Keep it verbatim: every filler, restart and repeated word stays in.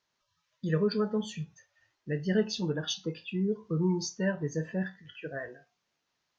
Il rejoint ensuite la direction de l'architecture au ministère des Affaires culturelles.